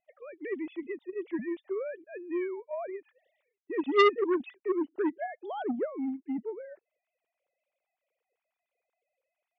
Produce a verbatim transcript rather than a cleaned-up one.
like maybe she gets introduced to a, a new audience. It was, it was, it was pretty packed. A lot of young people there.